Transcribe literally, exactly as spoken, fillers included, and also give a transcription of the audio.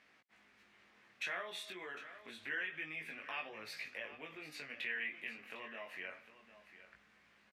Charles Stewart was buried beneath an obelisk at Woodland Cemetery in Philadelphia.